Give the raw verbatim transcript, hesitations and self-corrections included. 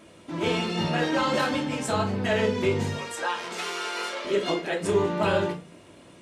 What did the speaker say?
Himmelblau, damit die Sonne mit uns lacht. Hier kommt ein Super